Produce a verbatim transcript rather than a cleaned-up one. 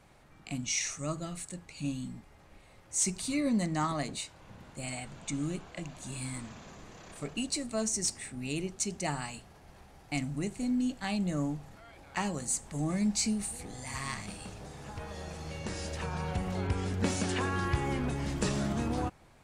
and shrug off the pain, secure in the knowledge that I'll do it again. For each of us is created to die, and within me I know I was born to fly.